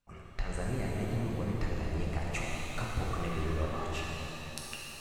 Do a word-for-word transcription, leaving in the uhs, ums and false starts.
Tanzania ne iluongo ni Tanganyika chon kapok ne giyudo loch.